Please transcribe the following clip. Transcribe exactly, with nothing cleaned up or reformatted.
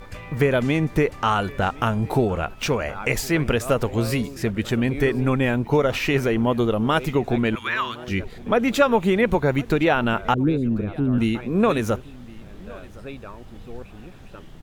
veramente alta ancora, cioè è sempre stato così, semplicemente non è ancora scesa in modo drammatico come lo è oggi, ma diciamo che in epoca vittoriana a Londra, quindi non esattamente